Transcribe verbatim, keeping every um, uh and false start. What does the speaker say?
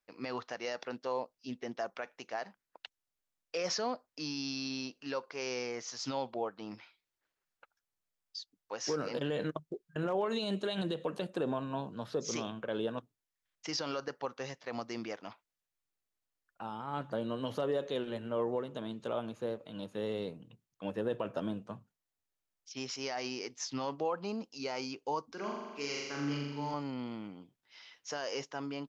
Me gustaría de pronto intentar practicar eso y lo que es snowboarding. Pues Bueno, en- el, el snowboarding entra en el deporte extremo, no, no sé, pero no, sí, en realidad no. sí son los deportes extremos de invierno. Ah, está bien, no, no sabía que el snowboarding también entraba en ese, en ese, como ese departamento. Sí, sí, hay snowboarding y hay otro que es también con, o sea, es también